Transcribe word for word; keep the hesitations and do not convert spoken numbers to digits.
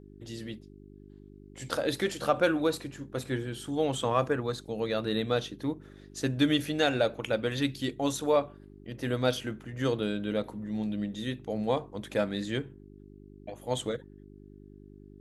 dix-huit. Tu te ra- Est-ce que tu te rappelles où est-ce que tu... Parce que souvent on s'en rappelle où est-ce qu'on regardait les matchs et tout. Cette demi-finale là contre la Belgique qui en soi était le match le plus dur de, de la Coupe du Monde deux mille dix-huit pour moi, en tout cas à mes yeux. En France, ouais.